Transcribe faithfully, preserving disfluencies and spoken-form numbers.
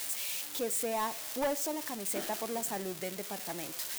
que se ha puesto la camiseta por la salud del departamento.